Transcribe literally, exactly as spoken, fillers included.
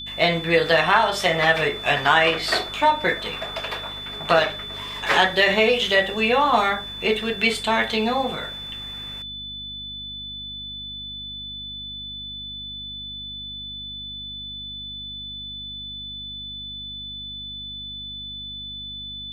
and build a house and have a, a nice property. But at the age that we are, it would be starting over.